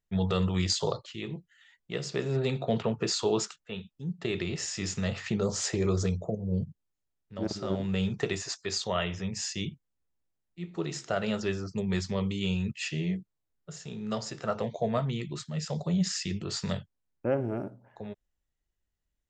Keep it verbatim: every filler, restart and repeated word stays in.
mudando isso ou aquilo. E às vezes encontram pessoas que têm interesses, né, financeiros em comum, não são Aham. nem interesses pessoais em si, e por estarem às vezes no mesmo ambiente, assim, não se tratam como amigos, mas são conhecidos, né? Aham. Como